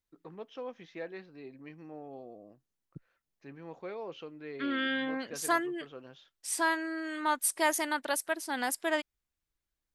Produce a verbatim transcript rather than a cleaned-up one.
¿Los mods son oficiales del mismo, del mismo juego o son de mods Mm, que hacen son, otras personas? son mods que hacen otras personas, pero